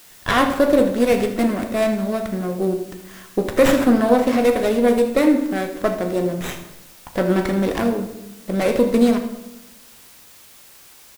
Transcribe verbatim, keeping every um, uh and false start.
قعد فترة كبيرة جدا وقتها ان هو كان موجود، واكتشف ان هو في حاجات غريبة جدا، فاتفضل يلا مشي. طب ما كمل اول لما لقيته الدنيا